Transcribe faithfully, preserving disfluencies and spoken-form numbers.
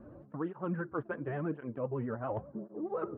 three hundred percent damage and double your health. What?